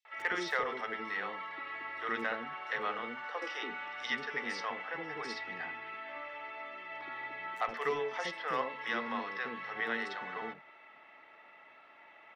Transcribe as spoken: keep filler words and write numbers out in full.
페르시아어로 더빙되어 요르단, 레바논, 터키, 이집트 등에서 활용되고 있습니다. 앞으로 파슈투너, 미얀마어 등 더빙할 예정으로